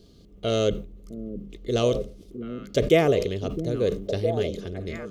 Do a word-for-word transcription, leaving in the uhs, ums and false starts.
เออเราจะแก้อะไรกันไหมครับถ้าเกิดจะให้ใหม่อีกครั้งนึงเนี่ย